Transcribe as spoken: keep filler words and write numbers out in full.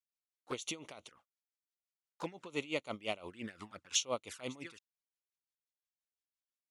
Cuestión catro. Como podería cambiar a orina dunha persoa que fai moito